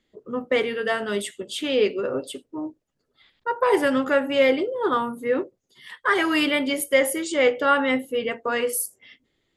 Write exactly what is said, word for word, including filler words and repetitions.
no período da noite contigo? Eu, tipo, rapaz, eu nunca vi ele não, viu? Aí o William disse desse jeito, ó, minha filha, pois.